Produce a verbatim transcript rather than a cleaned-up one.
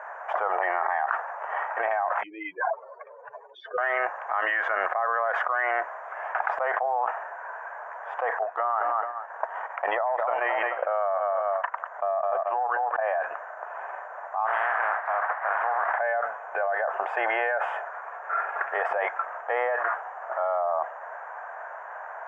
seventeen and a half. Anyhow, you need screen. I'm using fiberglass screen, staple, staple gun, and you also need uh, uh, absorbent pad. I'm using an absorbent pad that I got from C V S. It's a bed. Uh,